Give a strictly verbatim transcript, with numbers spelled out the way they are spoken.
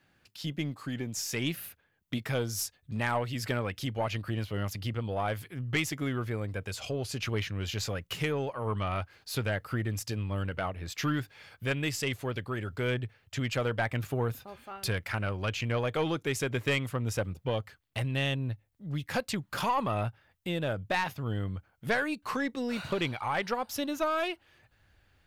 keeping Credence safe because now he's going to like keep watching Credence, but he wants to keep him alive, basically revealing that this whole situation was just to like kill Irma so that Credence didn't learn about his truth. Then they say for the greater good to each other back and forth oh, to kind of let you know like, oh, look, they said the thing from the seventh book. And then we cut to Kama in a bathroom, very creepily putting eye drops in his eye.